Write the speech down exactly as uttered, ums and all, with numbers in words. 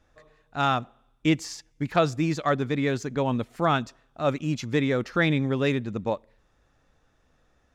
Uh, it's because these are the videos that go on the front of each video training related to the book.